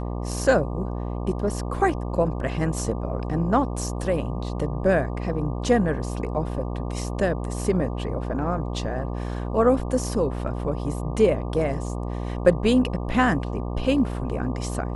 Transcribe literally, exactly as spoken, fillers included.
So, it was quite comprehensible and not strange that Burke, having generously offered to disturb the symmetry of an armchair or of the sofa for his dear guest, but being apparently painfully undecided,